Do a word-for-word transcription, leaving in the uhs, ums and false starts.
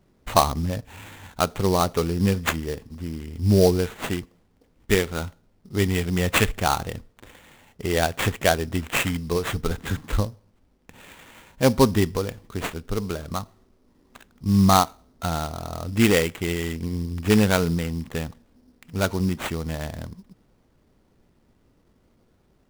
fame ha trovato le energie di muoversi per venirmi a cercare e a cercare del cibo soprattutto. È un po' debole, questo è il problema, ma uh, direi che generalmente la condizione è